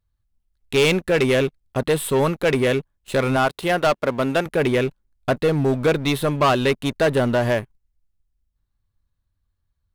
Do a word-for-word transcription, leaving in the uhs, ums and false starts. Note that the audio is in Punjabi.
ਕੇਨ ਘੜਿਅਲ ਅਤੇ ਸੋਨ ਘੜਿਅਲ ਸ਼ਰਨਾਰਥੀਆਂ ਦਾ ਪ੍ਰਬੰਧਨ ਘੜਿਅਲ ਅਤੇ ਮੂਗਰ ਦੀ ਸੰਭਾਲ ਲਈ ਕੀਤਾ ਜਾਂਦਾ ਹੈ।